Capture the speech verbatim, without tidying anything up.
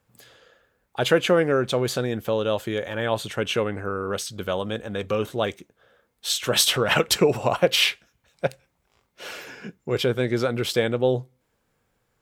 I tried showing her It's Always Sunny in Philadelphia, and I also tried showing her Arrested Development, and they both like stressed her out to watch, which I think is understandable.